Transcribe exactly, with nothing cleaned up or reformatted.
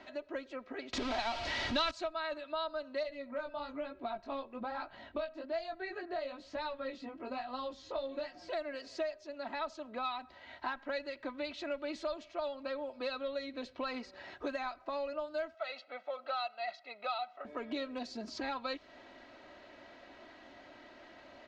the preacher preached about. Not somebody that mama and daddy and grandma and grandpa talked about. But today will be the day of salvation for that lost soul, that sinner that sits in the house of God. I pray that conviction will be so strong they won't be able to leave this place without falling on their face before God and asking God for forgiveness and salvation.